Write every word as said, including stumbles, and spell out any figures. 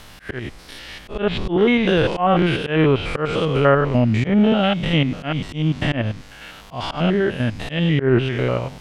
It's believed that Father's Day was first observed on June nineteenth, nineteen ten, one hundred ten years ago.